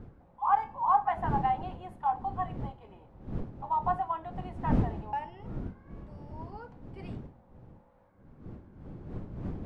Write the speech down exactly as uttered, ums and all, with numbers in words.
और एक और पैसा लगाएंगे इस कार्ड को खरीदने के लिए। तो वापस से वन टू थ्री स्टार्ट करेंगे। One two three.